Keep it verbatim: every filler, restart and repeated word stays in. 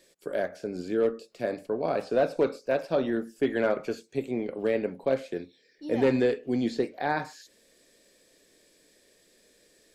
for X and zero to ten for Y. So that's what's that's how you're figuring out, just picking a random question. Yeah. And then the when you say ask